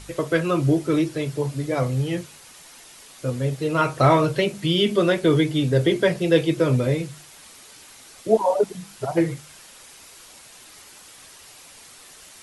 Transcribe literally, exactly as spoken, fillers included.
para Pernambuco ali, tem Porto de Galinha. Também tem Natal, né? Tem Pipa, né? Que eu vi que é bem pertinho daqui também. Uma hora de viagem.